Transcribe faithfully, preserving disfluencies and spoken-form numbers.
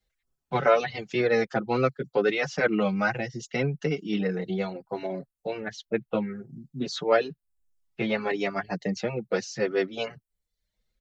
Forrarlas en fibra de carbono que podría hacerlo más resistente y le daría un, como un aspecto mm, visual que llamaría más la atención y pues se ve bien.